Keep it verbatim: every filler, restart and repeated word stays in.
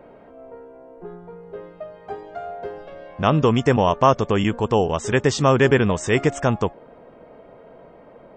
何度見てもアパートということを忘れてしまうレベルの清潔感と